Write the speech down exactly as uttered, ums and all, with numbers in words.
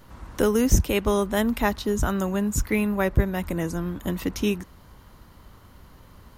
The loose cable then catches on the windscreen wiper mechanism and fatigues